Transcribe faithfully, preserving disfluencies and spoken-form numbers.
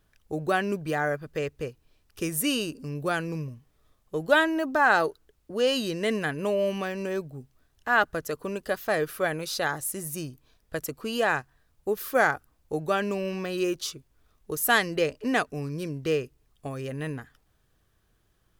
Ogua no biara pɛpɛɛpɛ kedzii ngua no mu. Oguani ba a woeyi ne na nneɛma no egu a pataku no kafa a efura no hyɛɛ ase dzii pataku yi a ofura ogua no nwoma yi ekyir osiandɛ na onnyim dɛ ɔyɛ ne na.